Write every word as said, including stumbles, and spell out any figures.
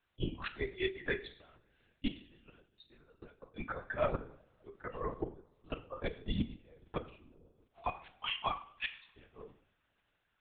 мушкетер и Дагестан. Видите же, Западный Кавказ, который ходит на России,